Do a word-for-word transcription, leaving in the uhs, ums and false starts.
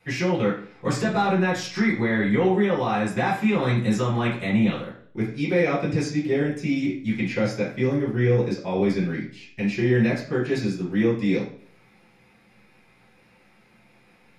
your shoulder, or step out in that street where you'll realize that feeling is unlike any other. With eBay Authenticity Guarantee, you can trust that feeling of real is always in reach. Ensure your next purchase is the real deal.